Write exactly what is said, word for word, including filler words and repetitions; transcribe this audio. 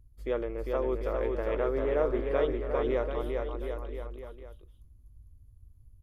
sozialen ezagutza eta erabilera bikain baliatuz.